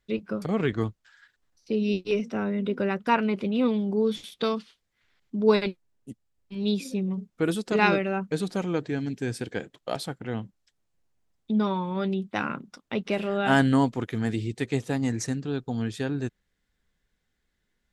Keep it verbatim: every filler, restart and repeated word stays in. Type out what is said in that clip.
Rico. Estaba rico. Sí, estaba bien rico. La carne tenía un gusto buenísimo, Pero eso está, la rela- verdad. eso está relativamente de cerca de tu casa, creo. No, ni tanto. Hay que Ah, rodar. no, porque me dijiste que está en el centro de comercial de